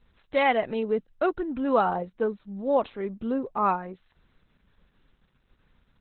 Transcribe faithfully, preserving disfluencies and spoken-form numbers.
stared at me with open blue eyes, those watery blue eyes.